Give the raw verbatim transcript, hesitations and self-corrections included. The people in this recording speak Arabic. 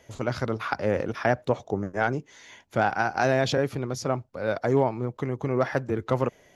وفي الاخر الح... الحياه بتحكم يعني. فانا شايف ان مثلا ايوه ممكن يكون الواحد ريكفر